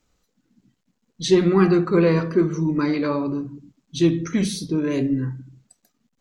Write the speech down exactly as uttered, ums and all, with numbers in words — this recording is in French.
J'ai moins de colère que vous, mylord, j'ai plus de haine.